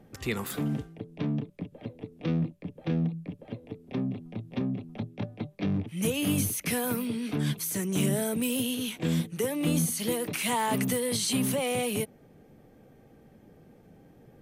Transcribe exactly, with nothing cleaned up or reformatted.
Tinov. Не искам в съня ми да мисля как да живея.